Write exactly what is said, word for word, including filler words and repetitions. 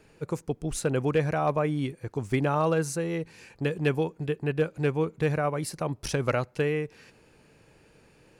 Jako v popu se neodehrávají jako vynálezy, ne, nevo, ne, ne, neodehrávají se tam převraty.